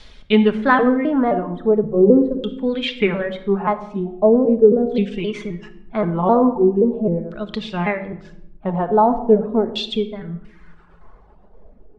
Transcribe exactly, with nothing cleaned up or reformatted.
In the flowery meadows were the bones of the foolish sailors who had seen only the lovely faces and long golden hair of the sirens, and had lost their hearts to them.